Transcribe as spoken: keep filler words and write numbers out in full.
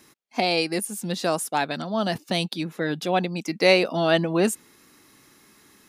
Hey, this is Michelle Spivan. I want to thank you for joining me today on Wisdom